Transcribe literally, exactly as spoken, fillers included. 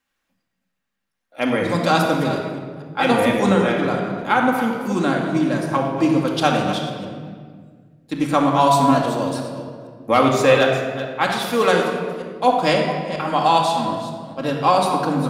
I'm He's ready. gone to Aston Villa. I I'm don't think ready. Una realize. I don't think Una realized how big of a challenge to become an Arsenal manager was. Why would you say that? I just feel like, okay, I'm at Arsenal, but then Arsenal becomes